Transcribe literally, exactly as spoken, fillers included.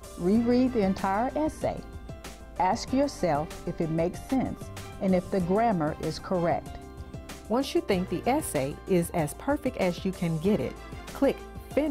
Reread the entire essay. Ask yourself if it makes sense and if the grammar is correct. Once you think the essay is as perfect as you can get it, click